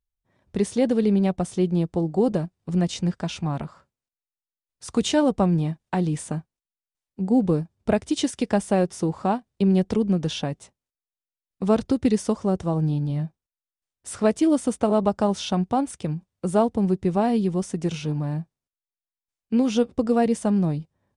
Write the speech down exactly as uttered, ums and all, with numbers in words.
Преследовали меня последние полгода в ночных кошмарах. Скучала по мне, Алиса. Губы практически касаются уха, и мне трудно дышать. Во рту пересохло от волнения. Схватила со стола бокал с шампанским, залпом выпивая его содержимое. Ну же, поговори со мной,